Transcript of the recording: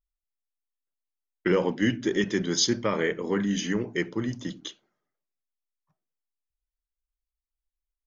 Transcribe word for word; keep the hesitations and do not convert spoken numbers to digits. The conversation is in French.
Leur but était de séparer religion et politique.